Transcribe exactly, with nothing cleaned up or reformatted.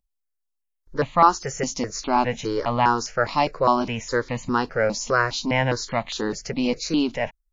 The frost-assisted strategy allows for high-quality surface micro slash nanostructures to be achieved at